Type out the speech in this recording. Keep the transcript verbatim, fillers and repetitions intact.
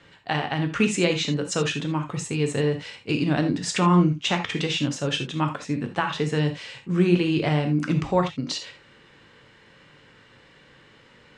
uh, an appreciation that social democracy is a, you know, and strong Czech tradition of social democracy, that that is a really um, important